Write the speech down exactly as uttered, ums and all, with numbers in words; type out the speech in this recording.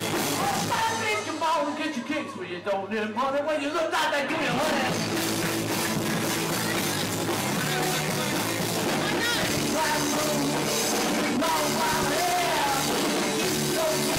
Make your mom get your kicks when you don't need a money. When you look like that, give me a honey. Black moon, long while hair.